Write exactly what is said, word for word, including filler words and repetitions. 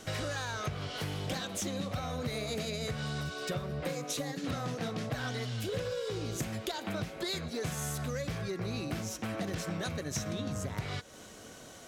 crown, got to own it. Don't bitch and moan about it, please. God forbid you scrape your knees, and it's nothing to sneeze at.